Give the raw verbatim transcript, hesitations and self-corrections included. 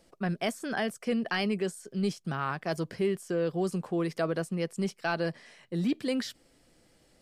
beim Essen als Kind einiges nicht mag. Also Pilze, Rosenkohl, ich glaube, das sind jetzt nicht gerade Lieblingsspeisen.